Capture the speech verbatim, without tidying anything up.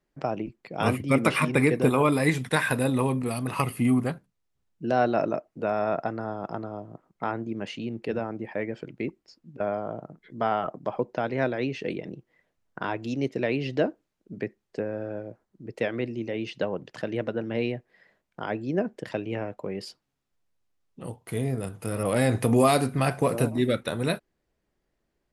عيب عليك، انا عندي فكرتك حتى ماشين جبت اللي كده. هو العيش بتاعها ده اللي هو بيبقى عامل حرف يو ده. لا لا لا، ده انا انا عندي ماشين كده، عندي حاجة في البيت ده، ب- بحط عليها العيش يعني، عجينة العيش ده بت بتعمل لي العيش دوت، بتخليها بدل ما هي عجينة تخليها كويسة. اوكي، ده انت روقان. طب وقعدت معاك وقت قد ايه اه، بقى بتعملها؟